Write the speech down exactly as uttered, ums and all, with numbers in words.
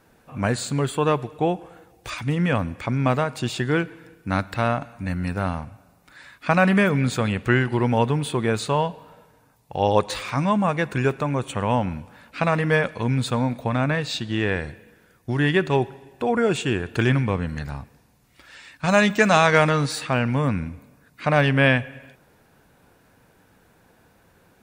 말씀을 쏟아붓고 밤이면 밤마다 지식을 나타냅니다. 하나님의 음성이 불구름 어둠 속에서 어, 장엄하게 들렸던 것처럼 하나님의 음성은 고난의 시기에 우리에게 더욱 또렷이 들리는 법입니다. 하나님께 나아가는 삶은 하나님의